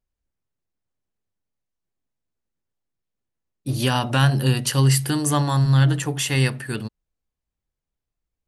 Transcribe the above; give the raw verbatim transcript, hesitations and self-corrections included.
Ya ben e, çalıştığım zamanlarda çok şey yapıyordum.